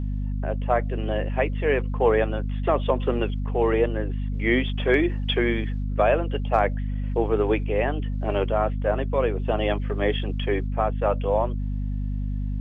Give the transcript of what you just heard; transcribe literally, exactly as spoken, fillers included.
attacked in the Heights area of Coleraine. It's not something that Coleraine is used to, two violent attacks over the weekend, and I'd asked anybody with any information to pass that on.